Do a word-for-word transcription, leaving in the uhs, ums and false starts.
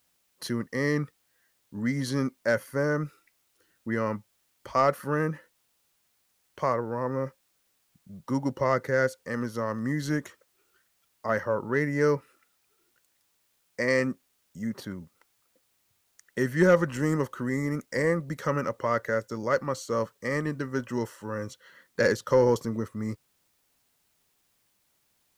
Tune in. Reason F M. We on Podfriend, Podorama, Google Podcasts, Amazon Music, iHeartRadio, and YouTube. If you have a dream of creating and becoming a podcaster like myself and individual friends that is co-hosting with me,